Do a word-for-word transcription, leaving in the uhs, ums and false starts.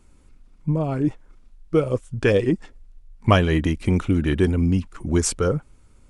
"My birthday," my lady concluded in a meek whisper.